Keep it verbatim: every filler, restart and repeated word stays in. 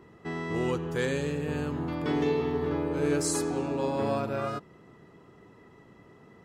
O tempo explora